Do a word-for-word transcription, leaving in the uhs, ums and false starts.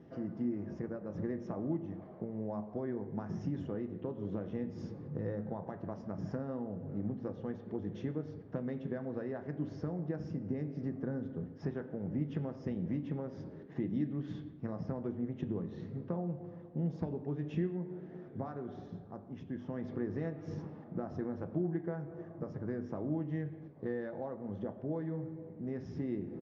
de Secretaria da Secretaria de Saúde, com o apoio maciço aí de todos os agentes, é, com a parte de vacinação e muitas ações positivas, também tivemos aí a redução de acidentes de trânsito, seja com vítimas, sem vítimas, feridos, em relação a dois mil e vinte e dois. Então, um saldo positivo, várias instituições presentes, da Segurança Pública, da Secretaria de Saúde, é, órgãos de apoio, nesse